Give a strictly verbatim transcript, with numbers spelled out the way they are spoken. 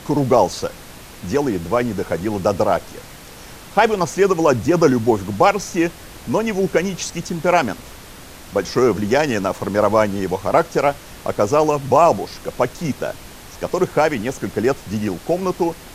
ругался. Дело едва не доходило до драки. Хави унаследовал от деда любовь к Барси, но не вулканический темперамент. Большое влияние на формирование его характера оказала бабушка Пакита, с которой Хави несколько лет делил комнату